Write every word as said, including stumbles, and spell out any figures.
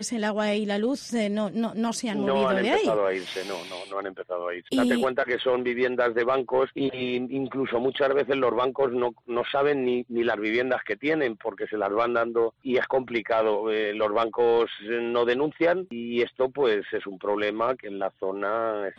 el agua y la luz eh, no, no, no se han movido de ahí. No han empezado a irse, no, no, no han empezado a irse. Y... Date cuenta que son viviendas de bancos y incluso muchas veces los bancos no, no saben ni, ni las viviendas que tienen porque se las van dando y es complicado. Eh, los bancos no denuncian y esto pues es un problema que en la zona